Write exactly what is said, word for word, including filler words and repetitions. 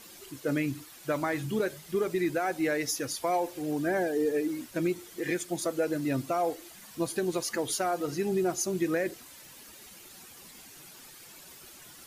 que também dá mais dura, durabilidade a esse asfalto, né? E, e também responsabilidade ambiental. Nós temos as calçadas, iluminação de L E D.